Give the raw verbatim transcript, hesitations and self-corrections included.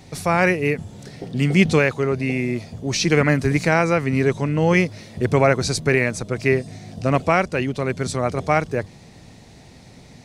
fare e l'invito è quello di uscire ovviamente di casa, venire con noi e provare questa esperienza, perché da una parte aiuta le persone, dall'altra parte